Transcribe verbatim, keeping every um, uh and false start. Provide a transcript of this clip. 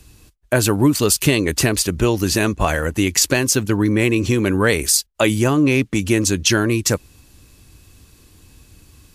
As a ruthless king attempts to build his empire at the expense of the remaining human race, a young ape begins a journey to